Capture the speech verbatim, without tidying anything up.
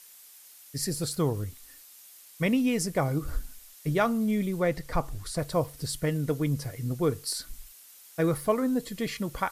This is the story. Many years ago, a young newlywed couple set off to spend the winter in the woods. They were following the traditional pattern